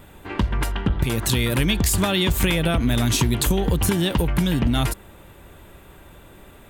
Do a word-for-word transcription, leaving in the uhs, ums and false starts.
P tre Remix varje fredag mellan tjugotvå och tio och midnatt.